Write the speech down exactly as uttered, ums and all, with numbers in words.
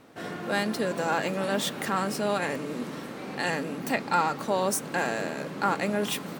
went to the English Council and and take a course, uh, uh, English